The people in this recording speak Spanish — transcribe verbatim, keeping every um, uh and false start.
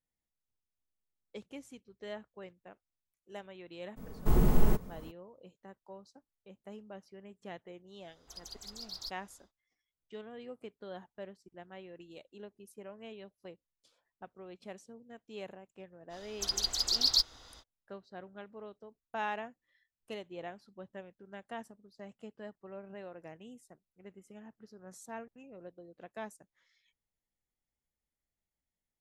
Es que si tú te das cuenta, la mayoría de las personas que invadió esta cosa, estas invasiones ya tenían, ya tenían casa. Yo no digo que todas, pero sí la mayoría. Y lo que hicieron ellos fue aprovecharse de una tierra que no era de ellos y causar un alboroto para que les dieran supuestamente una casa, pero sabes que esto después lo reorganizan. Les dicen a las personas salgan y yo les doy otra casa.